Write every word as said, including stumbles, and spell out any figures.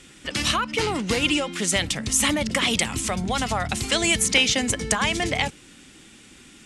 Popular radio presenter Samet Gaida from one of our affiliate stations, Diamond F M.